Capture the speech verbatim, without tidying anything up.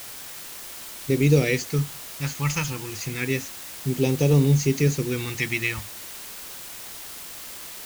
Debido a esto, las fuerzas revolucionarias implantaron un sitio sobre Montevideo.